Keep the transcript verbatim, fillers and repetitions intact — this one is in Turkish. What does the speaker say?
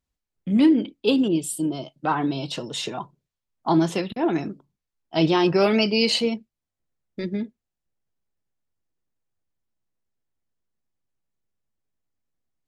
en iyisini vermeye çalışıyor. Anlatabiliyor muyum? E, Yani görmediği şey. Hı hı.